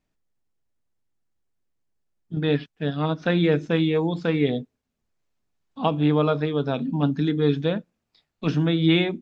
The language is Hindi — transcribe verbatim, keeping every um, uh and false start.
बेस्ट है, हाँ सही है सही है, वो सही है। आप ये वाला सही बता रहे, मंथली बेस्ड है। उसमें ये